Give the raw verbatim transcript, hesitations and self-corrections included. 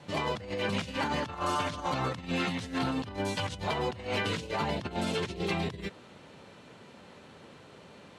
Oh baby, I love you. Oh baby, I need you.